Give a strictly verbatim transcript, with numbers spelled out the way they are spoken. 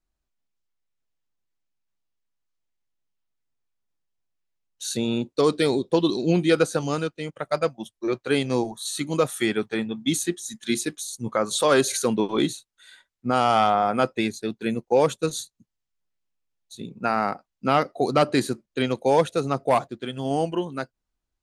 Sim, então eu tenho todo um dia da semana eu tenho para cada músculo. Eu treino segunda-feira, eu treino bíceps e tríceps, no caso só esses que são dois. Na, na terça eu treino costas, sim. Na, na, co- na terça eu treino costas, na quarta eu treino ombro, na